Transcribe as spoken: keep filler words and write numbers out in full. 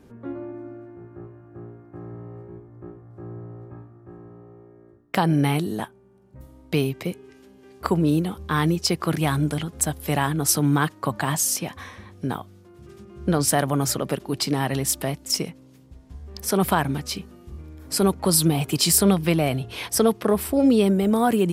Cannella, pepe, cumino, anice, coriandolo, zafferano, sommacco, cassia. No, non servono solo per cucinare le spezie. Sono farmaci, sono cosmetici, sono veleni, sono profumi e memorie di